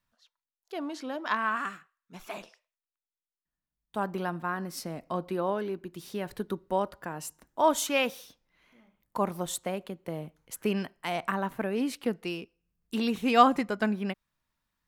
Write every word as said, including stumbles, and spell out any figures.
Και εμείς λέμε «Α, με θέλει». Το αντιλαμβάνεσαι ότι όλη η επιτυχία αυτού του podcast, όσοι έχει, κορδοστέκεται στην ε, αλαφροίσκιωτη ηλιθιότητα των γυναικών.